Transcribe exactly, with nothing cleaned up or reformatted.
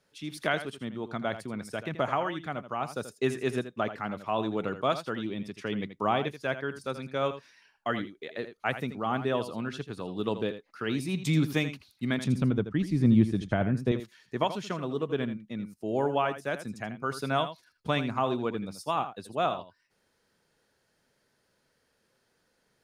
Chiefs guys, which maybe we'll come back to in a second, but how are you kind of processed? Is is it like kind of Hollywood or bust? Are you into Trey McBride if Zach Ertz doesn't go? Are you? I think Rondale's ownership is a little bit crazy. Do you think, you mentioned some of the preseason usage patterns, they've they've also shown a little bit in, in four wide sets and ten personnel, playing Hollywood in the slot as well.